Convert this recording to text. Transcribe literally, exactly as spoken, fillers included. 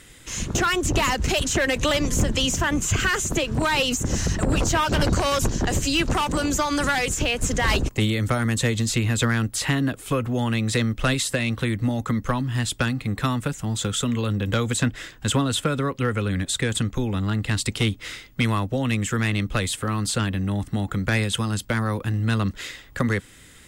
trying to get a picture and a glimpse of these fantastic waves, which are going to cause a few problems on the roads here today. The Environment Agency has around ten flood warnings in place. They include Morecambe Prom, Hestbank and Carnforth, also Sunderland and Overton, as well as further up the River Lune at Skirton Pool and Lancaster Quay. Meanwhile, warnings remain in place for Arnside and North Morecambe Bay, as well as Barrow and Millom. Cumbria